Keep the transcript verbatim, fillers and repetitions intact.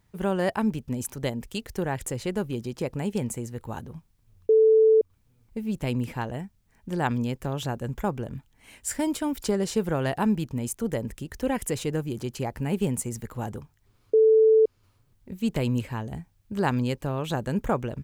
w rolę ambitnej studentki, która chce się dowiedzieć jak najwięcej z wykładu. Witaj, Michale. Dla mnie to żaden problem. Z chęcią wcielę się w rolę ambitnej studentki, która chce się dowiedzieć jak najwięcej z wykładu. Witaj, Michale. Dla mnie to żaden problem.